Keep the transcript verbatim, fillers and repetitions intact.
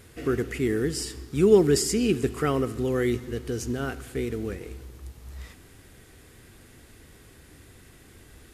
appears, you will receive the crown of glory that does not fade away.